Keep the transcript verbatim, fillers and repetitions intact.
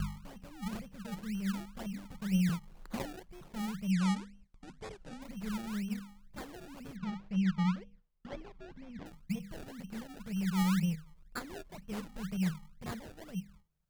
పటం భారతదేశంలోని కర్ణాటకలోని కొల్లూరు సమీపంలోని ఉత్తర కన్నడ జిల్లాలోని కల్లూరుమలి ఘాట్ సమీపంలో కొల్లాపూర్ నుండి ముప్పై రెండు కిలోమీటర్ల దూరంలో అమృత పేరు పెట్టిన ప్రబోధన